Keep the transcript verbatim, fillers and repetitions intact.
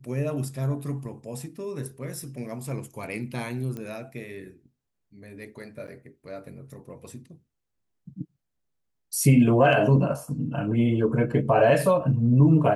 pueda buscar otro propósito después, supongamos a los cuarenta años de edad que me dé cuenta de que pueda tener otro propósito. Sin lugar a dudas, a mí yo creo que para eso nunca